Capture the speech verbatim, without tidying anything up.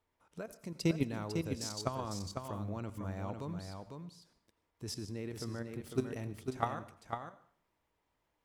Let's continue now with a song from one of my albums. This is Native American Flute and Guitar.